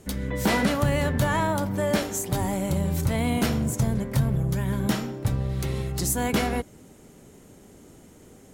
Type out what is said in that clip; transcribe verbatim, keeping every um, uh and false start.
Funny way about this life, things tend to come around just like every